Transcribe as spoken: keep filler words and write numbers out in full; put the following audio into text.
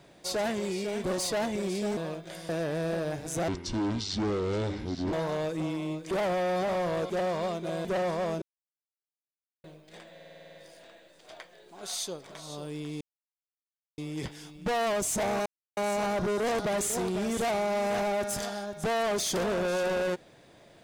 شهید شهید زد زهرایی یادان دان ماشاءالله با صبر و بصیرت باشه